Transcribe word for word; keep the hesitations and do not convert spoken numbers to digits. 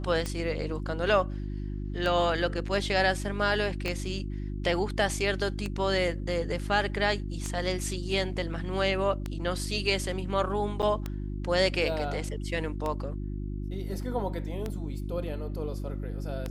podés ir, ir buscándolo. Lo, lo que puede llegar a ser malo es que si te gusta cierto tipo de, de, de Far Cry y sale el siguiente, el más nuevo, y no sigue ese mismo rumbo, puede que, ya. que te decepcione un poco. Sí, es que como que tienen su historia, ¿no? Todos los Far Cry, o sea...